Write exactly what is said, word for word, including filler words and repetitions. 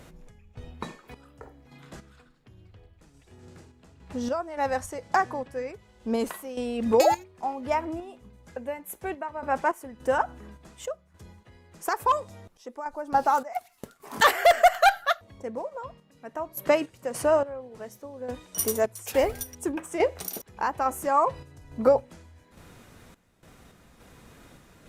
J'en ai renversé à côté, mais c'est beau. On garnit d'un petit peu de barbe à papa sur le top. Chou! Ça fond! Je sais pas à quoi je m'attendais. C'est beau, non? Mettons, tu payes pis t'as ça là, au resto, là. T'es satisfait? Tu me tips? Attention! Go!